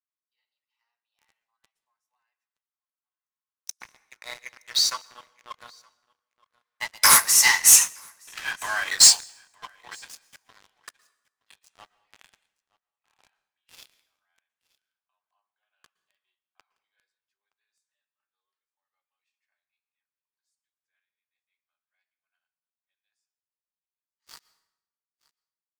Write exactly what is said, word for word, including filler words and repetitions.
If someone knows that makes sense. Alright, so before this gets up,